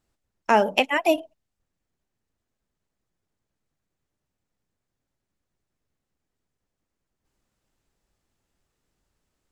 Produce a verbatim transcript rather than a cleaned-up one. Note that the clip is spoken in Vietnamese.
Ờ, em nói đi.